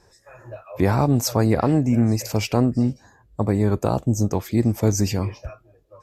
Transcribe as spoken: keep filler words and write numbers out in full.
Wir haben zwar Ihr Anliegen nicht verstanden, aber Ihre Daten sind auf jeden Fall sicher.